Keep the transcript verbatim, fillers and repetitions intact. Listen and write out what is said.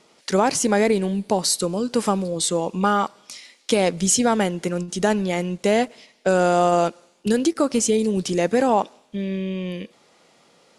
trovarsi magari in un posto molto famoso, ma che visivamente non ti dà niente, eh, non dico che sia inutile, però mh,